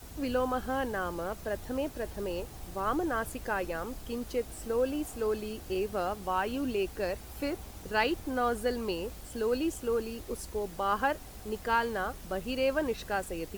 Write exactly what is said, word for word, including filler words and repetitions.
विलोमः नाम प्रथमे प्रथमे वामनासिकायां किञ्चित् स्लोलि स्लोलि एव वायु लेकर फिर राइट नोज़ल में स्लोलि स्लोलि उसको बाहर निकालना बहिरेव निष्कासयति।